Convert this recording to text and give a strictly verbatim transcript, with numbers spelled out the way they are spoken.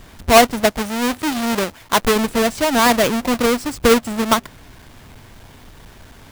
portas da cozinha fugiram. A P M foi acionada e encontrou os suspeitos no mac...